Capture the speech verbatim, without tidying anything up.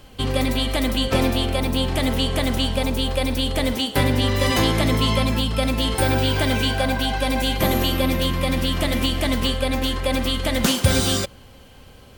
Gonna be, gonna be, gonna be, gonna be, gonna be, gonna be, gonna be, gonna be, gonna be, gonna be, gonna be, gonna be, gonna be, gonna be, gonna be, gonna be, gonna be, gonna be, gonna be, gonna be, gonna be, gonna be, gonna be, gonna be, gonna be, gonna be, gonna be, gonna be.